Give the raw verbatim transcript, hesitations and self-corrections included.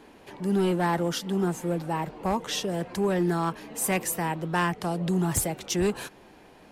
Dunajváros, Dunaföldvár, Paks, Tolna, Szekszárd, Báta, Dunaszekcső.